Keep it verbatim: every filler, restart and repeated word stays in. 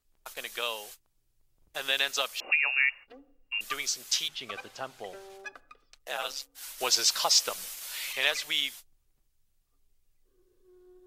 not gonna go, and then ends up doing some teaching at the temple, as was his custom. And as we